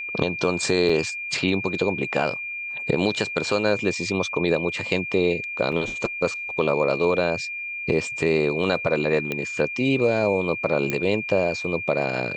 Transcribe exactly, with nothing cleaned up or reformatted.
Entonces, sí, un poquito complicado. Eh, muchas personas les hicimos comida a mucha gente, a nuestras colaboradoras, este, una para el área administrativa, uno para el de ventas, uno para